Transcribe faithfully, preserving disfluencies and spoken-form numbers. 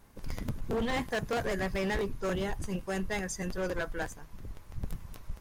Una estatua de la reina Victoria se encuentra en el centro de la plaza.